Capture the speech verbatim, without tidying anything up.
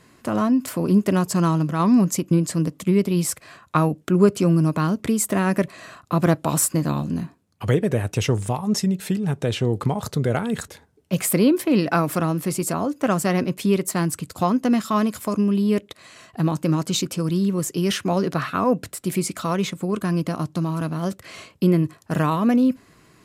Talent von internationalem Rang und seit neunzehnhundertdreiunddreissig auch blutjunger Nobelpreisträger, aber er passt nicht allen. Aber eben, der hat ja schon wahnsinnig viel hat er schon gemacht und erreicht. Extrem viel, auch vor allem für sein Alter. Also er hat mit vierundzwanzig die Quantenmechanik formuliert, eine mathematische Theorie, die das erste Mal überhaupt die physikalischen Vorgänge in der atomaren Welt in einen Rahmen